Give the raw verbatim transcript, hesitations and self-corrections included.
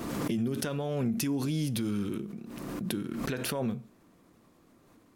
et notamment une théorie de, de plateforme